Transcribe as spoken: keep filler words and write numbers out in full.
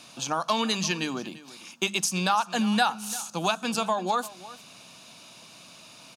in our own ingenuity. It, it's not enough. The weapons of our warfare